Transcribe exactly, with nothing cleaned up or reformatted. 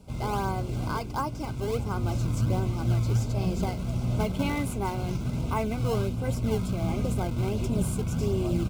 Um, I, I can't believe how much it's grown, how much it's changed. I, my parents and I, when, I remember when we first moved here, I think it was like nineteen sixty,